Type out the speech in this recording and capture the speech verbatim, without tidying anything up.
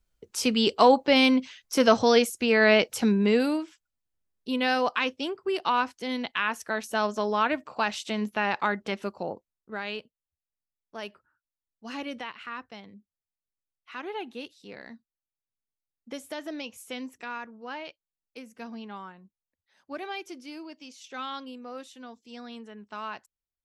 to be open to the Holy Spirit to move. You know, I think we often ask ourselves a lot of questions that are difficult, right? Like, why did that happen? How did I get here? This doesn't make sense, God. What is going on? What am I to do with these strong emotional feelings and thoughts?